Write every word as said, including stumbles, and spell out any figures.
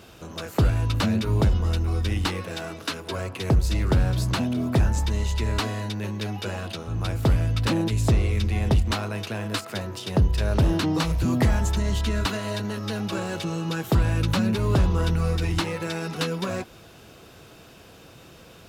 My friend, weil du immer nur wie jeder andere Wack M C rappst. Nein, du kannst nicht gewinnen in dem Battle, my friend, denn ich seh in dir nicht mal ein kleines Quäntchen Talent. Und du kannst nicht gewinnen in dem Battle, my friend, weil du immer nur wie jeder andere Wack